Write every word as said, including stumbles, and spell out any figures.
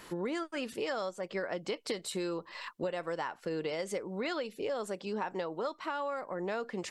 really feels like you're addicted to whatever that food is. It really feels like you have no willpower or no control